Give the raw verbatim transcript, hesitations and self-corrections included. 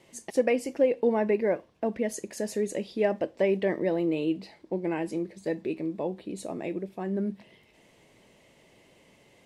So basically all my bigger L P S accessories are here, but they don't really need organising because they're big and bulky, so I'm able to find them.